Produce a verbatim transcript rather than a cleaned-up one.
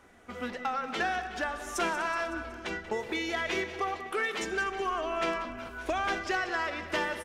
Under just sun, oh be a hypocrite no more. For Jah light